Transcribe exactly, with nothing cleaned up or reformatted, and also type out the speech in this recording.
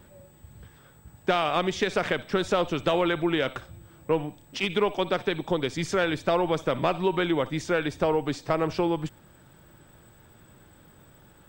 და ამის შესახებ ჩვენ საელჩოს დავალებული აქვს რომ ჭიდრო კონტაქტები გქონდეს ისრაელის მთავრობასთან, მადლობელი ვართ ისრაელის მთავრობის თანამშრომლობის